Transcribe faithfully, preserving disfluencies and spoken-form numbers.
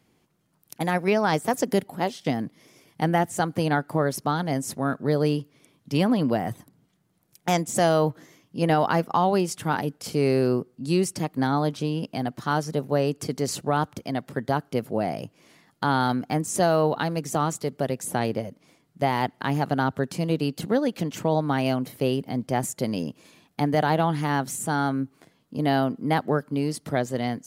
And I realized that's a good question, and that's something our correspondents weren't really dealing with. And so, you know, I've always tried to use technology in a positive way to disrupt in a productive way. Um, and so I'm exhausted but excited that I have an opportunity to really control my own fate and destiny, and that I don't have some, you know, network news president